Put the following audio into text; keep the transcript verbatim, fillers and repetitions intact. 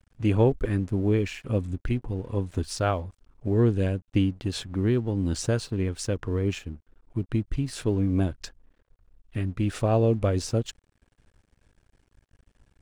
The hope and the wish of the people of the South were that the disagreeable necessity of separation would be peacefully met, and be followed by such